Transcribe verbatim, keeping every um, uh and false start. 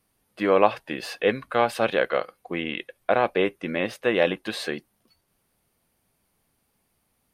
Dio lahtis M K sarjaga, kui ära peeti meeste jälitussõit.